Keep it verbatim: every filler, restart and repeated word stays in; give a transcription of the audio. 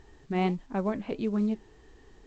Man, I won't hit you when you